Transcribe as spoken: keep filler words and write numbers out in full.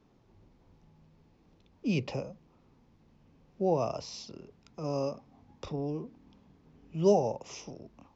It was a proof